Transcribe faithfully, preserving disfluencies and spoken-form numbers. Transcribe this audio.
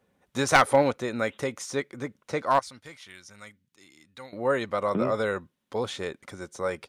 just have fun with it and like take sick, take awesome pictures and like don't worry about all the mm-hmm. other bullshit because it's like